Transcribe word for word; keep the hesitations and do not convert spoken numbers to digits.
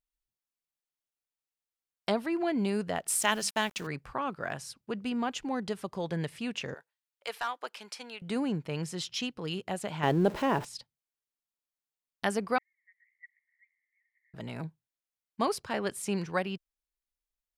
Everyone knew that satisfactory progress would be much more difficult in the future if Alba continued doing things as cheaply as it had in the past. As a growing revenue, most pilots seemed ready